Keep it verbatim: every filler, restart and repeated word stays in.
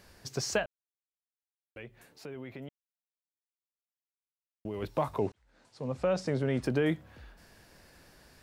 is to set so that we can use the wheel is buckled. So one of the first things we need to do